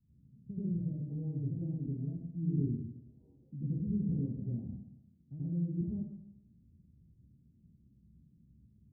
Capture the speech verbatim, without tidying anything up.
Send that boy to try to rescue the people of God. I mean, because